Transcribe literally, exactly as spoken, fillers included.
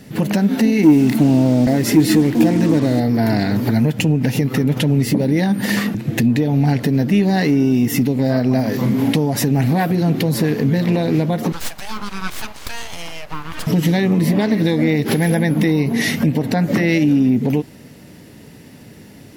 Importante, eh, como va a decir el señor alcalde, para, la, para nuestro, la gente de nuestra municipalidad, tendríamos más alternativas y si toca la, todo va a ser más rápido, entonces ver la, la parte funcionarios municipales creo que es tremendamente importante y por lo